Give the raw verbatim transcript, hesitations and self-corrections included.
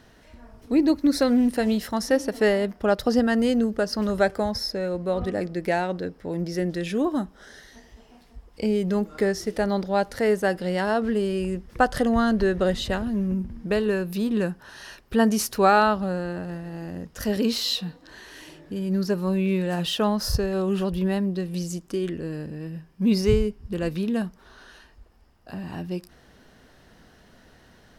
Oui, donc nous sommes une famille française. Ça fait pour la troisième année, nous passons nos vacances au bord du lac de Garde pour une dizaine de jours. Et donc c'est un endroit très agréable et pas très loin de Brescia, une belle ville, plein d'histoires, euh, très riche. Et nous avons eu la chance aujourd'hui même de visiter le musée de la ville euh, avec